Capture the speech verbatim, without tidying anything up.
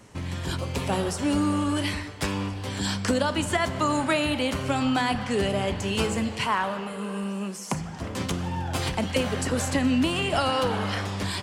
If I was rude, could I be separated from my good ideas and power moves? And they would toast to me, oh,